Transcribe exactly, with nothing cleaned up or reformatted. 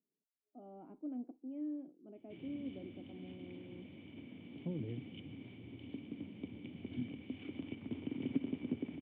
Eee, aku nangkepnya mereka itu dari ketemu Oh, iya?